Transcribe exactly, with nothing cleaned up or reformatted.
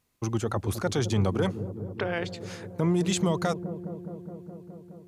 Żgucio Kapustka, cześć, dzień dobry. Cześć. No mieliśmy okazję...